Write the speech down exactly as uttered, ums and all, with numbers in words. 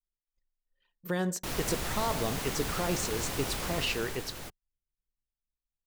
Friends, it's a problem, it's a crisis, it's pressure, it's